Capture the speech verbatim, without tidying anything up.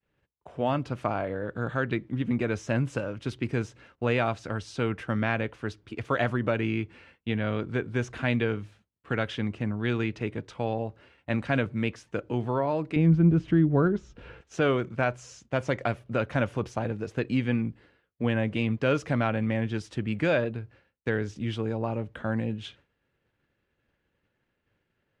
quantify or, or hard to even get a sense of, just because layoffs are so traumatic for for everybody. You know, that this kind of production can really take a toll and kind of makes the overall games industry worse. So that's that's like a, the kind of flip side of this, that even when a game does come out and manages to be good, there's usually a lot of carnage.